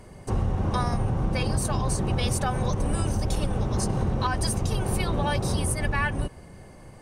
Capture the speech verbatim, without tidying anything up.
Um, they used to also be based on what the mood of the king was. Uh, does the king feel like he's in a bad mood?